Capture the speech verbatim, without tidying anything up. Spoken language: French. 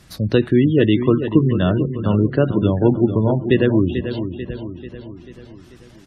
sont accueillis à l'école communale dans le cadre d'un regroupement pédagogique.